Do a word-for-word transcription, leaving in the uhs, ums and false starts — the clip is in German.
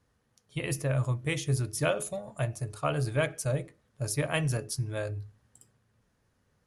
Hier ist der Europäische Sozialfonds ein zentrales Werkzeug, das wir einsetzen werden.